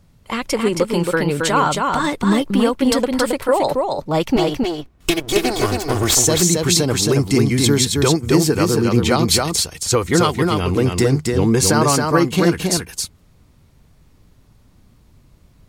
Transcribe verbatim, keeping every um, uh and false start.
Actively, Actively looking, looking for a new, for job, job, but, but might be might open, be to, open the to the perfect role, role like me. Like me. In a given month, over seventy percent of LinkedIn users don't visit other leading job sites. So if you're not looking on LinkedIn, you'll miss out on great candidates.